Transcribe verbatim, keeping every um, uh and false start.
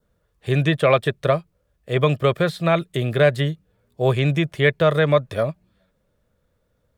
ହିନ୍ଦୀ ଚଳଚ୍ଚିତ୍ର ଏବଂ ପ୍ରୋଫେସନାଲ ଇଂରାଜୀ ଓ ହିନ୍ଦୀ ଥିଏଟରରେ ମଧ୍ୟ